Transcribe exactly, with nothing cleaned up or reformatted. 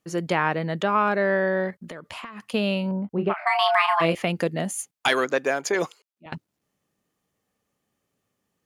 There's a dad and a daughter. They're packing. We get her name right away, thank goodness. I wrote that down too. Yeah.